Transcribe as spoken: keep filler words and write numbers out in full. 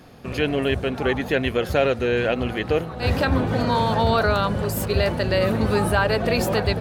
Genului pentru ediția aniversară de anul viitor? Chiar acum o oră am pus biletele în vânzare, trei sute de